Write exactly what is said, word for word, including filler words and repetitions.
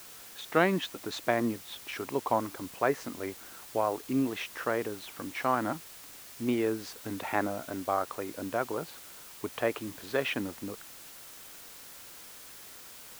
Strange that the Spaniards should look on complacently while English traders from China, Mears and Hanna and Barclay and Douglas, were taking possession of Nootka.